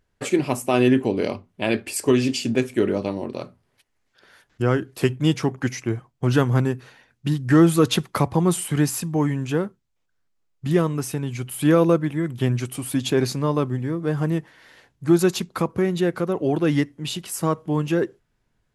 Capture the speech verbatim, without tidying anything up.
Üç gün hastanelik oluyor. Yani psikolojik şiddet görüyor adam orada. Ya tekniği çok güçlü. Hocam hani bir göz açıp kapama süresi boyunca bir anda seni jutsuya alabiliyor. Genjutsusu içerisine alabiliyor ve hani göz açıp kapayıncaya kadar orada yetmiş iki saat boyunca